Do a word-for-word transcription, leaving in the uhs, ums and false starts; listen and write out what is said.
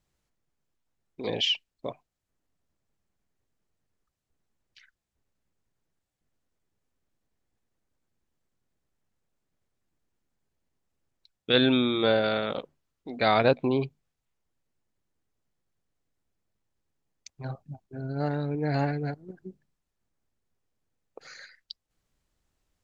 ماشي صح. فيلم آه، جعلتني.